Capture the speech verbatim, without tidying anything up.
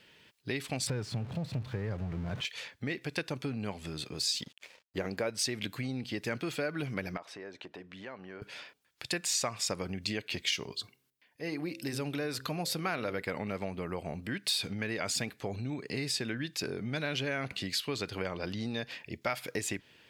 Les Françaises sont concentrées avant le match, mais peut-être un peu nerveuses aussi. Il y a un God Save the Queen qui était un peu faible, mais la Marseillaise qui était bien mieux. Peut-être ça, ça va nous dire quelque chose. Et oui, les Anglaises commencent mal avec un en avant de Laurent But, mêlé à cinq pour nous, et c'est le huit Ménagère qui explose à travers la ligne, et paf, et c'est